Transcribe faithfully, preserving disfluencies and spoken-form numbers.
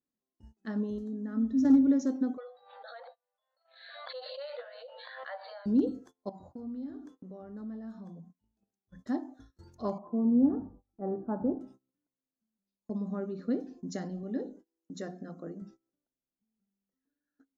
আমি নামটো জানিবলৈ যত্ন কৰোঁ নহয় ঠিক সেইদৰে আজি আমি অসমীয়া বৰ্ণমালাসমূহ অৰ্থাৎ অসমীয়া এলফাবেট সমূহৰ বিষয়ে জানিবলৈ যত্ন কৰিম